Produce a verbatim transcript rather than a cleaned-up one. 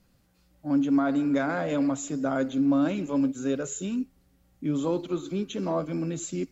onde Maringá é uma cidade mãe, vamos dizer assim, e os outros vinte e nove municípios